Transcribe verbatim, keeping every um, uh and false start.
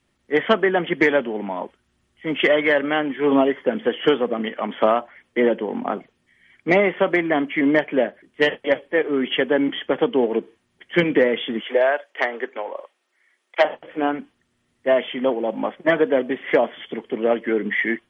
hesab edirəm ki, belə də olmalıdır. Çünki əgər mən jurnalistəmsə, söz adamıyamsa, belə də olmalıdır. Mən hesab edirəm ki, ümumiyyətlə, cəmiyyətdə, ölkədə müsbətə doğru bütün dəyişikliklər tənqidlə olar. Tərəflə dəyişikliklər ola bilməz. Nə qədər biz siyasi strukturlar görmüşük.